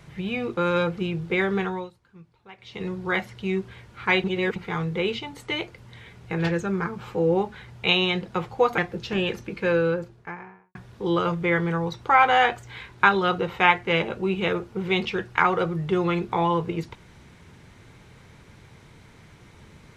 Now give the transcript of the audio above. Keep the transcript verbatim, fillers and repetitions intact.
view of the Bare Minerals Complexion Rescue Hydrating Foundation Stick. And that is a mouthful. And of course I got the chance because I love Bare Minerals products. I love the fact that we have ventured out of doing all of these